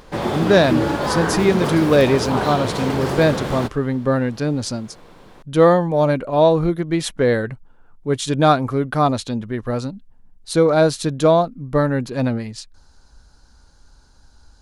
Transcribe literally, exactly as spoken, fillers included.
And then, since he and the two ladies and Coniston were bent upon proving Bernard's innocence, Durham wanted all who could be spared, which did not include Coniston, to be present, so as to daunt Bernard's enemies.